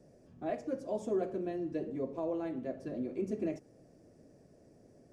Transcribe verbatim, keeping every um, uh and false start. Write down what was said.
Now, experts also recommend that your power line adapter and your interconnect